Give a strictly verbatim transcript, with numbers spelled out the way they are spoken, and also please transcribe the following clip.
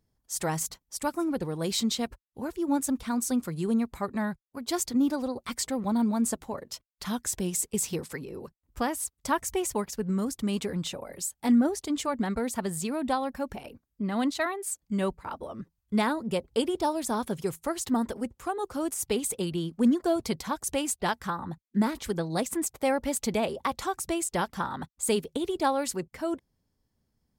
Stressed, struggling with a relationship, or if you want some counseling for you and your partner, or just need a little extra one-on-one support, Talkspace is here for you. Plus, Talkspace works with most major insurers, and most insured members have a zero dollar copay. No insurance? No problem. Now get eighty dollars off of your first month with promo code space eighty when you go to Talkspace dot com. Match with a licensed therapist today at Talkspace dot com. Save eighty dollars with code